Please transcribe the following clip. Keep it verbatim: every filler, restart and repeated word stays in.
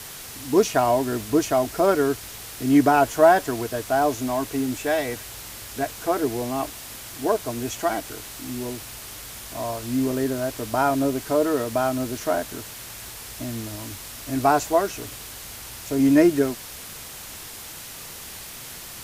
bush hog or bush hog cutter, and you buy a tractor with a thousand R P M shaft, that cutter will not work on this tractor. You will, uh, you will either have to buy another cutter or buy another tractor, and um, and vice versa. So you need to